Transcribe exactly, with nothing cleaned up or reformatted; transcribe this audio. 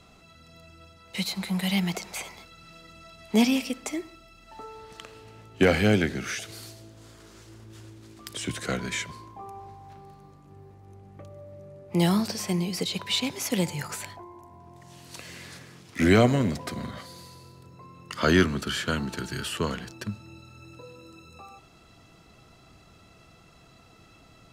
Bütün gün göremedim seni. Nereye gittin? Yahya ile görüştüm. Süt kardeşim. Ne oldu, seni üzecek bir şey mi söyledi yoksa? Rüyamı anlattım ona. Hayır mıdır, şer midir diye sual ettim.